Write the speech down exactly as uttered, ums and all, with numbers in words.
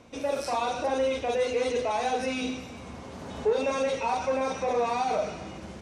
साधकों ने कदे ये जताया सी, उन्होंने अपना परिवार